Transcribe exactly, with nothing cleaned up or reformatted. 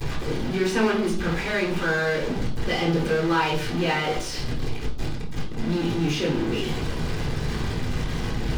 you're someone who's preparing for the end of their life, yet you, you shouldn't be.